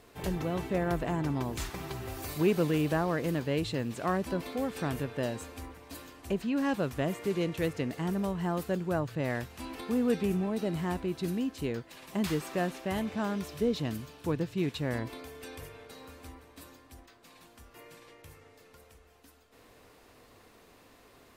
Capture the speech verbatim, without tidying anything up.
and welfare of animals. We believe our innovations are at the forefront of this. If you have a vested interest in animal health and welfare, we would be more than happy to meet you and discuss Fancom's vision for the future.